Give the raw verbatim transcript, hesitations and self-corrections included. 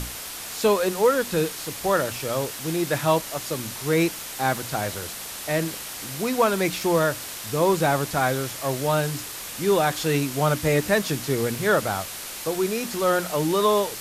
So in order to support our show, we need the help of some great advertisers. And we want to make sure those advertisers are ones you'll actually want to pay attention to and hear about. But we need to learn a little